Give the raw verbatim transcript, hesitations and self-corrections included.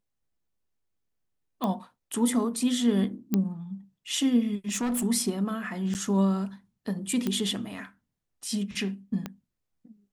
哦，足球机制，嗯，是说足协吗？还是说，嗯，具体是什么呀？机制，嗯。